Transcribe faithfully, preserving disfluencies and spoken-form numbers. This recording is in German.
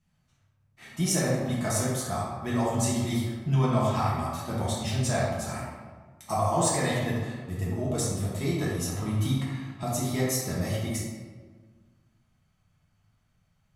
Diese Republika Srpska will offensichtlich nur noch Heimat der bosnischen Serben sein. Aber ausgerechnet mit dem obersten Vertreter dieser Politik hat sich jetzt der mächtigste